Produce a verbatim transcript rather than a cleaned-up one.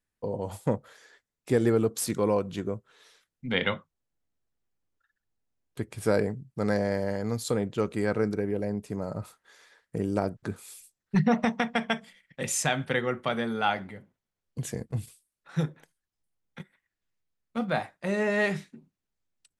o che a livello psicologico, Vero? perché sai, non è, non sono i giochi a rendere violenti, ma è il lag. È sempre colpa del lag. Sì. Vabbè, eh,